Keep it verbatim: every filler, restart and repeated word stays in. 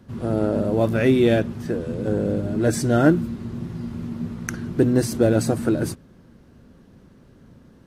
وضعية الأسنان بالنسبة لصف الأسنان.